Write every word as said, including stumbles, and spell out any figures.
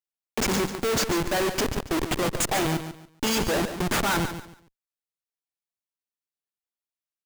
It is especially very difficult to obtain, either in France